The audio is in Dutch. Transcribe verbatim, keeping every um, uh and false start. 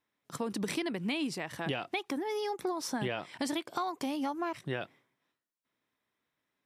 gewoon te beginnen met nee zeggen. Ja. Nee, kunnen we niet oplossen. Ja. Dan zeg ik, oh, oké, okay, jammer. Ja.